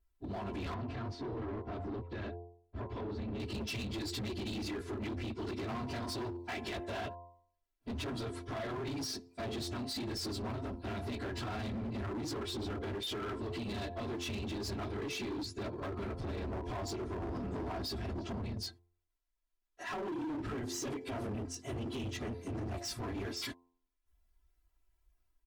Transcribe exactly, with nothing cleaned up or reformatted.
want to be on council or have looked at proposing making changes to make it easier for new people to get on council. I get that. In terms of priorities, I just don't see this as one of them. And I think our time and our resources are better served looking at other changes and other issues that are going to play a more positive role in the lives of Hamiltonians. How will you improve civic governance and engagement in the next four years?